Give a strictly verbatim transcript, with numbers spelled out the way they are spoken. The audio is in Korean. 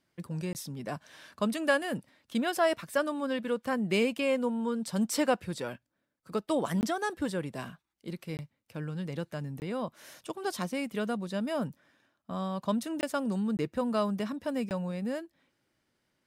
공개했습니다. 검증단은 김 여사의 박사 논문을 비롯한 네 개의 논문 전체가 표절, 그것도 완전한 표절이다. 이렇게 결론을 내렸다는데요. 조금 더 자세히 들여다보자면 어, 검증 대상 논문 네 편 가운데 한 편의 경우에는